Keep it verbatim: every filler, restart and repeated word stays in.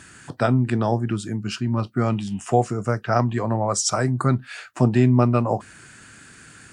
dann, genau wie du es eben beschrieben hast, Björn, diesen Vorführeffekt haben, die auch nochmal was zeigen können, von denen man dann auch